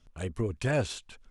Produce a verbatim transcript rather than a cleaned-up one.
I protest.